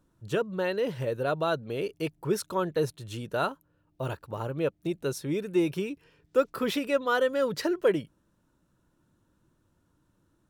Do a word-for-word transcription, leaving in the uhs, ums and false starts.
जब मैंने हैदराबाद में एक क्विज़ कॉन्टेस्ट जीता और अखबार में अपनी तस्वीर देखी तो खुशी के मारे मैं उछल पड़ी।